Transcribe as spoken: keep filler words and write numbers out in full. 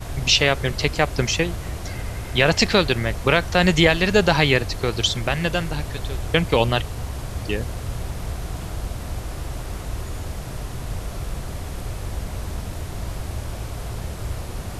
bir şey yapmıyorum. Tek yaptığım şey yaratık öldürmek. Bırak da hani diğerleri de daha yaratık öldürsün. Ben neden daha kötü öldürüyorum ki onlar diye.